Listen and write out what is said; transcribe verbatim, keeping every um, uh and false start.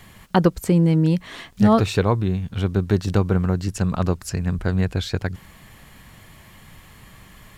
adopcyjnymi. No, jak to się robi, żeby być dobrym rodzicem adopcyjnym? Pewnie też się tak...